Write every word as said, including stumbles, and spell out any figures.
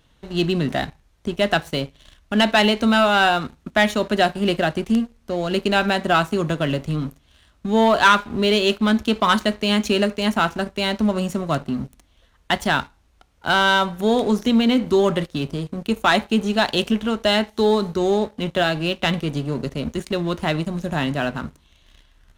ये भी मिलता है, ठीक है, तब से। वरना पहले तो मैं पेट शॉप पे जाके ही लेकर आती थी, तो लेकिन अब मैं दराज से ऑर्डर कर लेती हूँ। वो आप मेरे एक मंथ के पाँच लगते हैं, छः लगते हैं, सात लगते हैं, तो मैं वहीं से मंगवाती हूँ। अच्छा, आ, वो उस दिन मैंने दो ऑर्डर किए थे, क्योंकि फाइव के जी का एक लीटर होता है, तो दो लीटर आगे टेन के जी के हो गए थे, तो इसलिए बहुत हैवी था, मुझसे उठाया नहीं जा रहा था।